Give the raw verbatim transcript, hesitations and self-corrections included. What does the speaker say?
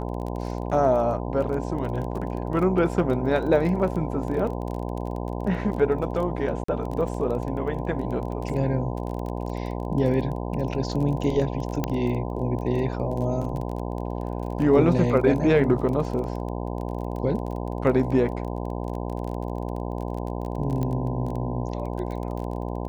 a ver resúmenes, porque ver un resumen me da la misma sensación, pero no tengo que gastar dos horas, sino veinte minutos. Claro. Y a ver, el resumen que hayas visto que como que te haya dejado más... Igual no sé, Farid Diak, ¿lo conoces? ¿Cuál? Farid Diak. Mm, no, creo que no.